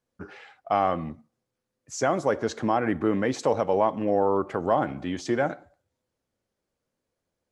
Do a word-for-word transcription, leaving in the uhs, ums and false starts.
Um, it sounds like this commodity boom may still have a lot more to run. Do you see that?